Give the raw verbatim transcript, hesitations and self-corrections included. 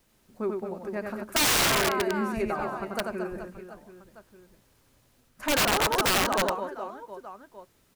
거의 못 본 것 같아. 그냥 각자 인식이 나와. 각자 그 잘 나오지도 않을 것 같아.